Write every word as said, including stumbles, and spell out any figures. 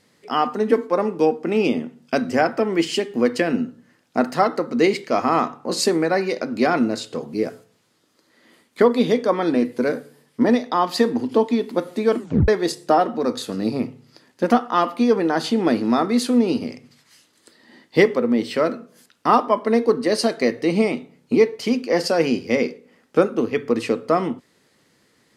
आपने जो परम गोपनीय अध्यात्म विषयक वचन अर्थात उपदेश कहा, उससे मेरा ये अज्ञान नष्ट हो गया। क्योंकि हे कमल नेत्र, मैंने आपसे भूतों की उत्पत्ति और बड़े विस्तार पूर्वक सुने हैं तथा आपकी अविनाशी महिमा भी सुनी है। हे परमेश्वर, आप अपने को जैसा कहते हैं ये ठीक ऐसा ही है, परंतु हे पुरुषोत्तम,